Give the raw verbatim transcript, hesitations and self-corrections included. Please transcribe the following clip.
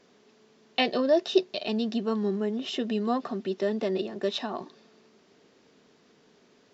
an older kid at any given moment should be more competent than a younger child